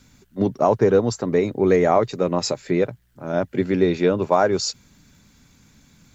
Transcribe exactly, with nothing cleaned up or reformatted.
alteramos também o layout da nossa feira, né, privilegiando vários